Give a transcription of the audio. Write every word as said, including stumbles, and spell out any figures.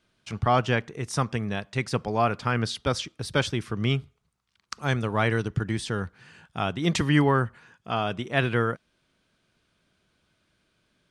project. It's something that takes up a lot of time, especially especially for me. I'm the writer, the producer, uh, the interviewer, uh, the editor.